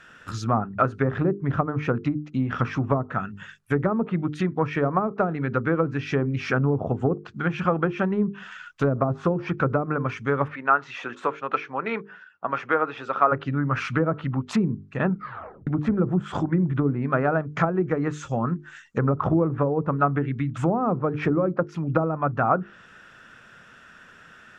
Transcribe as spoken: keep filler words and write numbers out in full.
זמן. אז בהחלט תמיכה ממשלתית היא חשובה כאן. וגם הקיבוצים, כמו שאמרת, אני מדבר על זה שהם נשענו על חובות במשך הרבה שנים. בעשור שקדם למשבר הפיננסי של סוף שנות ה-שמונים, המשבר הזה שזכה לכינוי משבר הקיבוצים, כן? קיבוצים לבו סכומים גדולים, היה להם קל לגייס הון, הם לקחו הלוואות אמנם בריבית גבוהה, אבל שלא הייתה צמודה למדד.